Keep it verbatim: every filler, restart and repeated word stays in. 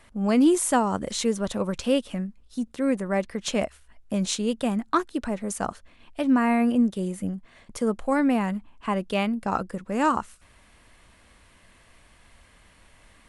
When he saw that she was about to overtake him, he threw the red kerchief, and she again occupied herself, admiring and gazing, till the poor man had again got a good way off.